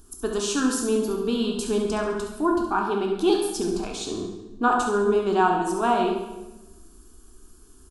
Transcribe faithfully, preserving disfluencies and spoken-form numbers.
But the surest means will be to endeavor to fortify him against temptation, not to remove it out of his way.